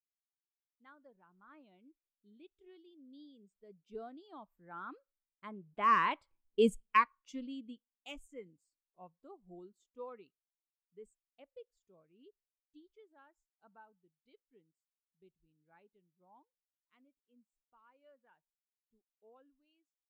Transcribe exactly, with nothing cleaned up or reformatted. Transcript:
Now the Ramayana literally means the journey of Ram, and that is actually the essence of the whole story. This epic story teaches us about the difference between right and wrong, and it inspires us to always